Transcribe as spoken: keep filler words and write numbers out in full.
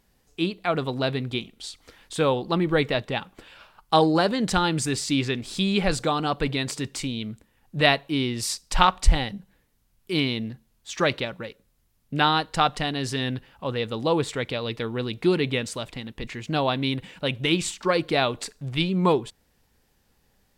eight out of eleven games. So let me break that down. eleven times this season, he has gone up against a team that is top ten in strikeout rate. Not top ten as in, oh, they have the lowest strikeout, like they're really good against left-handed pitchers. No, I mean, like they strike out the most.